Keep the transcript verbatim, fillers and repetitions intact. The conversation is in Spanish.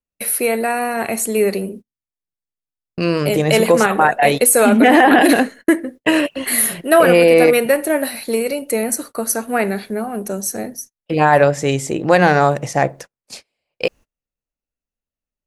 es fiel a Slytherin. Mm, Él, tiene él su es cosa malo, mala e- ahí. eso va con los malos. No, bueno, porque Eh, también dentro de los Slytherin tienen sus cosas buenas, ¿no? Entonces, claro, sí, sí. Bueno, no, exacto.